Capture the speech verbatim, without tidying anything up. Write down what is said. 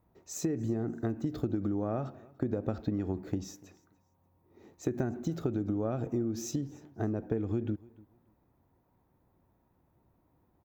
C'est bien un titre de gloire que d'appartenir au Christ. C'est un titre de gloire et aussi un appel redouté.